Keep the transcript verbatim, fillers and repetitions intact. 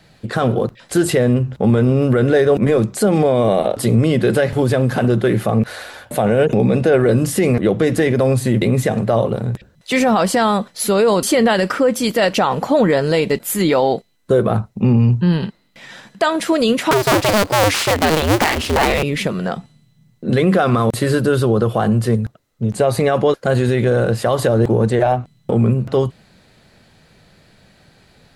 你看我之前，我们人类都没有这么紧密的在互相看着对方，反而我们的人性有被这个东西影响到了。就是好像所有现代的科技在掌控人类的自由，对吧？嗯嗯。当初您创作这个故事的灵感是来源于什么呢？灵感嘛，其实就是我的环境。你知道新加坡它就是一个小小的国家，我们都